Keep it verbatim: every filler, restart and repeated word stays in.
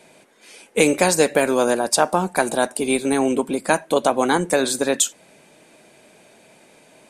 En cas de pèrdua de la xapa, caldrà adquirir-ne un duplicat tot abonant els drets.